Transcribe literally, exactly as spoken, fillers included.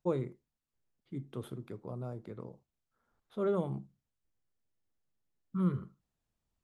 ごいヒットする曲はないけど、それでも、うん、